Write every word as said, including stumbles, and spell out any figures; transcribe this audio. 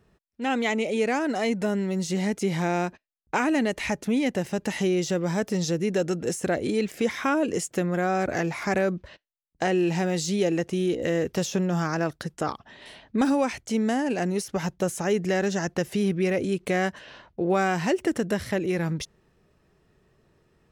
نعم، يعني إيران أيضا من جهتها أعلنت حتمية فتح جبهات جديدة ضد إسرائيل في حال استمرار الحرب الهمجية التي تشنها على القطاع. ما هو احتمال أن يصبح التصعيد لا رجعة فيه برأيك، وهل تتدخل إيران؟